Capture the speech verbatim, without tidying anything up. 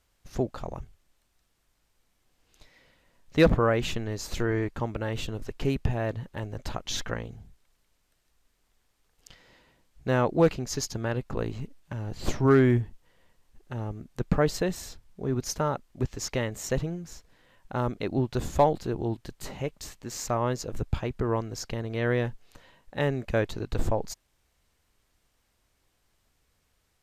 full colour. The operation is through a combination of the keypad and the touch screen. Now, working systematically uh, through um, the process, we would start with the scan settings. Um, it will default, it will detect the size of the paper on the scanning area and go to the default.